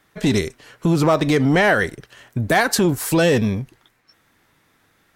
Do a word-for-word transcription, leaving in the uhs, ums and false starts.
deputy who's about to get married. That's who Flynn